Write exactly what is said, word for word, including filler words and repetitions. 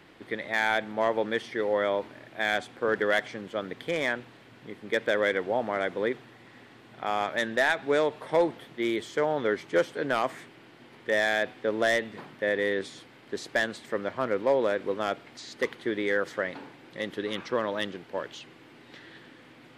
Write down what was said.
You can add Marvel Mystery Oil as per directions on the can. You can get that right at Walmart, I believe. Uh, and that will coat the cylinders just enough that the lead that is dispensed from the one hundred low lead will not stick to the airframe and to the internal engine parts.